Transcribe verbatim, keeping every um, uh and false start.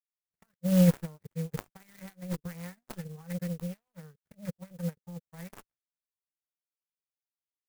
So if you aspire to having brands and want a good deal or couldn't afford them at full price,